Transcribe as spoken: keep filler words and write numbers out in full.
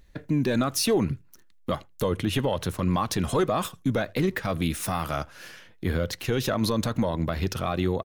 Captain der Nation. Ja, deutliche Worte von Martin Heubach über L K W-Fahrer. Ihr hört Kirche am Sonntagmorgen bei Hitradio